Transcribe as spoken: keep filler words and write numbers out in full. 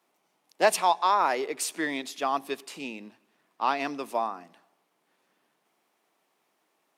That's how I experienced John fifteen, I am the vine.